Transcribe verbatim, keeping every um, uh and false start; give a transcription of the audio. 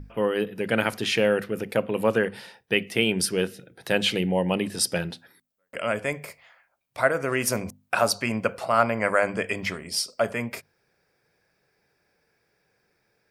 or they're going to have to share it with a couple of other big teams with potentially more money to spend. I think part of the reason has been the planning around the injuries. I think